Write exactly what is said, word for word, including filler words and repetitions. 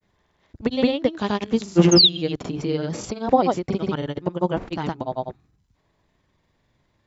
Millennium the country is usually empty. Singapore is sitting on a demographic time bomb.